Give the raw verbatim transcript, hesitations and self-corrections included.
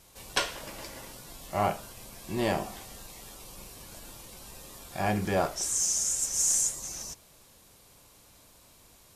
Alright, now add about